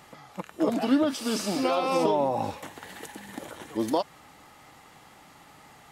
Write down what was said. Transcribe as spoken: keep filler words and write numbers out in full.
Oben drüber geschmissen. No. Ja, so. Was macht?